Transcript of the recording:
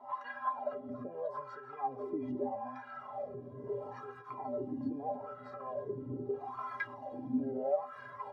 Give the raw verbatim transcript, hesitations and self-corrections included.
thousands of young fish down there. Kind of, it's not, so there they are.